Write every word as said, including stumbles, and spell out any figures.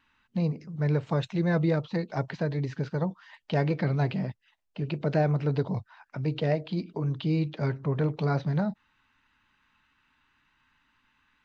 नहीं नहीं, मतलब फर्स्टली मैं अभी आपसे आपके साथ ये डिस्कस कर रहा हूँ कि आगे करना क्या है, क्योंकि पता है मतलब देखो, अभी क्या है कि उनकी टोटल क्लास में ना